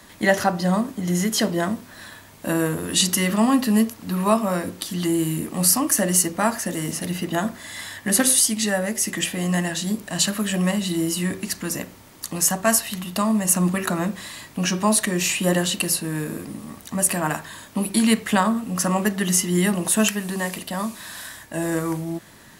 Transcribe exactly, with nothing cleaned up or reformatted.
Il attrape bien, il les étire bien. Euh, J'étais vraiment étonnée de voir euh, qu'il les... On sent que ça les sépare, que ça les, ça les fait bien. Le seul souci que j'ai avec, c'est que je fais une allergie. À chaque fois que je le mets, j'ai les yeux explosés. Ça passe au fil du temps, mais ça me brûle quand même. Donc je pense que je suis allergique à ce mascara là. Donc il est plein, donc ça m'embête de le laisser vieillir. Donc soit je vais le donner à quelqu'un, euh, ou